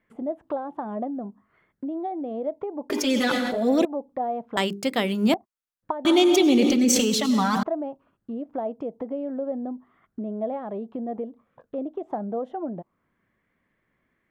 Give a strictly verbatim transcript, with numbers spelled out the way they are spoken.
Business class ആണെന്നും നിങ്ങൾ നേരത്തെ ബുക്ക് ചെയ്ത ഓവർ ബുക്ക്ഡായ ഫ്ലൈറ്റ് കഴിഞ്ഞ് പതിനഞ്ച് മിനിറ്റിന് ശേഷം മാത്രമേ ഈ ഫ്ലൈറ്റ് എത്തുകയുള്ളൂവെന്നും നിങ്ങളെ അറിയിക്കുന്നതിൽ എനിക്ക് സന്തോഷമുണ്ട്.